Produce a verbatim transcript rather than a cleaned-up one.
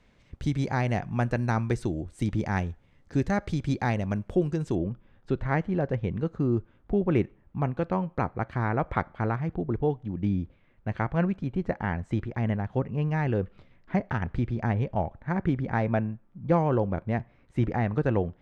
พี พี ไอ เนี่ยมันจะนำไปสู่ ซี พี ไอ คือถ้า พี พี ไอ เนี่ยมันพุ่งขึ้นสูงสุดท้ายที่เราจะเห็นก็คือผู้ผลิตมันก็ต้องปรับราคาแล้วผลักภาระให้ผู้บริโภคอยู่ดีนะครับเพราะฉะนั้นวิธีที่จะอ่าน ซี พี ไอ ในอนาคตง่ายๆเลยให้อ่าน พี พี ไอ ให้ออกถ้า พี พี ไอ มันย่อลงแบบเนี้ย ซี พี ไอ มันก็จะลง